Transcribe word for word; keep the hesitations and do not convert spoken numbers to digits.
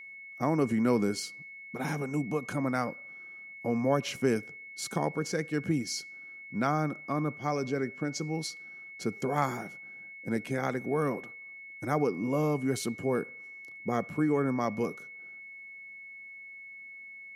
I don't know if you know this, but I have a new book coming out on March fifth. It's called Protect Your Peace, Non-Unapologetic Principles to Thrive in a Chaotic World. And I would love your support by pre-ordering my book.